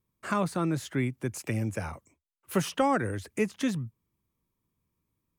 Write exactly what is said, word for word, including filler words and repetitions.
house on the street that stands out. For starters, it's just